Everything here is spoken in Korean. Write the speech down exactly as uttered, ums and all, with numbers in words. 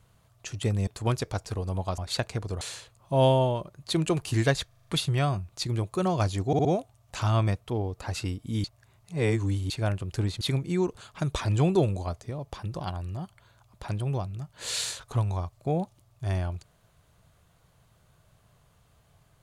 주제 내용 두 번째 파트로 넘어가서 시작해 보도록 어 지금 좀 길다 싶으시면 지금 좀 끊어 가지고 다음에 또 다시 이 이 시간을 좀 들으시면, 지금 이후로 한 반 정도 온 것 같아요. 반도 안 왔나? 반 정도 왔나? 그런 것 같고, 네, 아무튼